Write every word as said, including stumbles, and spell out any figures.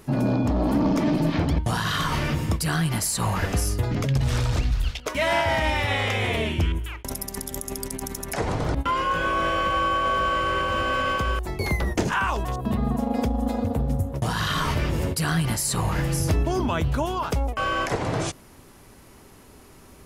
Wow, dinosaurs. Yay! Ouch! Wow, dinosaurs. Oh my God!